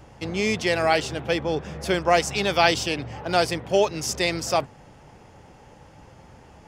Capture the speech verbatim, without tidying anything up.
A new generation of people to embrace innovation and those important STEM subjects.